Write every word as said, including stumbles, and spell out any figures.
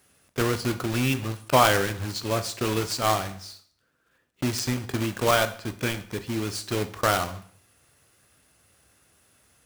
There was a gleam of fire in his lusterless eyes. He seemed to be glad to think that he was still proud.